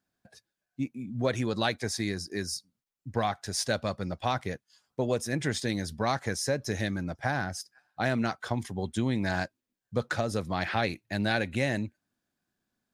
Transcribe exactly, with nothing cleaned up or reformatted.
what he would like to see is, is Brock to step up in the pocket. But what's interesting is Brock has said to him in the past, I am not comfortable doing that because of my height. And that, again,